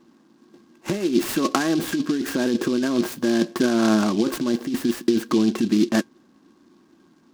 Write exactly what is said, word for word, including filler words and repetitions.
Hey, so I am super excited to announce that uh, What's My Thesis is going to be at